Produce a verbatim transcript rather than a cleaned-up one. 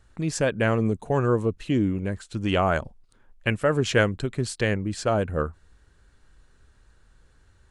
He sat down in the corner of a pew next to the aisle, and Feversham took his stand beside her.